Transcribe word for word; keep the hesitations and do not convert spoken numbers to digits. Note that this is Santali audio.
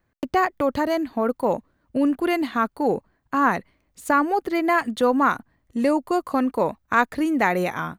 ᱮᱴᱟᱜ ᱴᱚᱴᱷᱟ ᱨᱮᱱ ᱦᱚᱲᱠᱚ ᱩᱱᱠᱩᱨᱮᱱ ᱦᱟᱹᱠᱩ ᱟᱨ ᱥᱟᱹᱢᱩᱫ ᱨᱮᱱᱟᱜ ᱡᱚᱢᱟᱜ ᱞᱟᱹᱣᱠᱟᱹ ᱠᱷᱚᱱ ᱠᱚ ᱟᱹᱠᱷᱨᱤᱧ ᱫᱟᱲᱮᱭᱟᱜᱼᱟ ᱾